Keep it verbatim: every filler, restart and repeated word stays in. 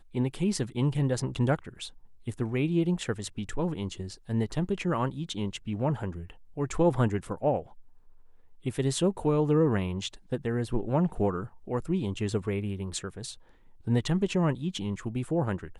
In the case of incandescent conductors, if the radiating surface be twelve inches and the temperature on each inch be one hundred, or twelve hundred for all, if it is so coiled or arranged that there is but one quarter, or three inches of radiating surface, then the temperature on each inch will be four hundred.